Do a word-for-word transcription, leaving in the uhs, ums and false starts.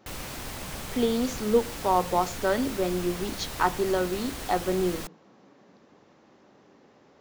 Please look for Boston when you reach Artillery Avenue.